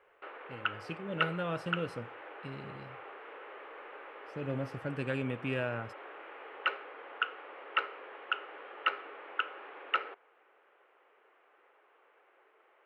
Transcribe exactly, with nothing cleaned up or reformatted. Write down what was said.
Eh, así que bueno, andaba haciendo eso. Eh, solo me hace falta que alguien me pida.